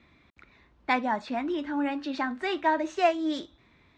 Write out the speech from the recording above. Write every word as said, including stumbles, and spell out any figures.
代表全体同仁致上最高的谢意。